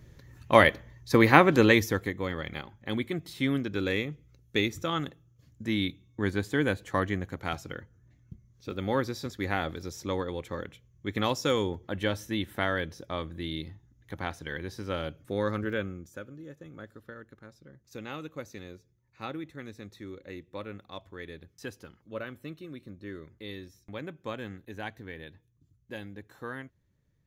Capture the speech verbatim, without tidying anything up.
All right, so we have a delay circuit going right now, and we can tune the delay based on the resistor that's charging the capacitor. So the more resistance we have is the slower it will charge. We can also adjust the farads of the capacitor. This is a four hundred seventy, I think, microfarad capacitor. So now the question is, how do we turn this into a button operated system? What I'm thinking we can do is when the button is activated, then the current